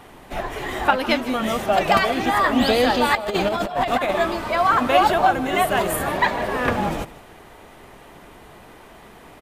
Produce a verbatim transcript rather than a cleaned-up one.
Fala que é vídeo. Um beijo. Um beijo. Aqui, okay. Pra mim. Eu um beijo para o Minas.